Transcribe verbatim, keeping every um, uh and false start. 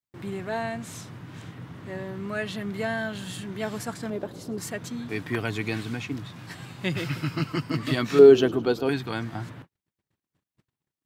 Bill Evans. Euh, moi, j'aime bien, j'aime bien ressortir mes partitions de Satie. Et puis Rage Against the Machine aussi. Et puis un peu Jaco Pastorius quand même. Hein.